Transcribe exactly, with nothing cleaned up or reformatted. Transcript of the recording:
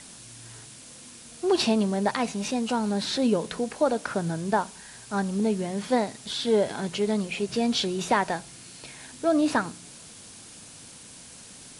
目前你们的爱情现状呢是有突破的可能的啊，你们的缘分是呃值得你去坚持一下的。若你想